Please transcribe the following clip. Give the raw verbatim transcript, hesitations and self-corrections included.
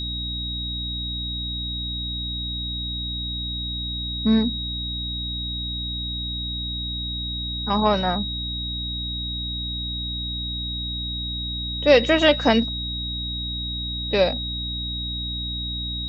嗯，然后呢？对，就是肯，对，